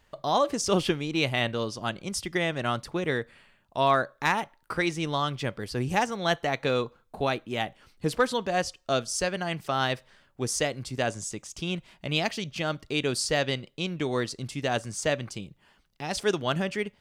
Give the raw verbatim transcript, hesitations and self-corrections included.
All of his social media handles on Instagram and on Twitter are at Crazy Long Jumper, so he hasn't let that go quite yet. His personal best of seven ninety-five was set in two thousand sixteen, and he actually jumped eight oh seven indoors in two thousand seventeen. As for the one hundred,